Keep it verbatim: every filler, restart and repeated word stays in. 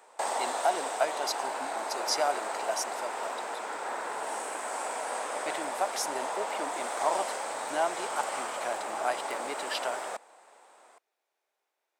in allen Altersgruppen und sozialen Klassen verbreitet. Mit dem wachsenden Opiumimport nahm die Abhängigkeit im Reich der Mittelstaat